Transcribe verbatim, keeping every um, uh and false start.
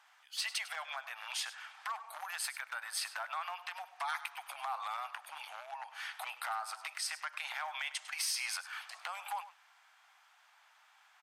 Se tiver alguma denúncia, procure a Secretaria de Cidade. Nós não temos pacto com malandro, com rolo, com casa. Tem que ser para quem realmente precisa. Então, encontre